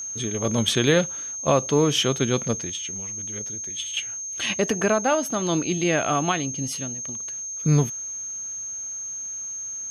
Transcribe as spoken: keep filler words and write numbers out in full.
или в одном селе, а то счет идет на тысячи, может быть, две-три тысячи. Это города в основном или маленькие населенные пункты? Ну,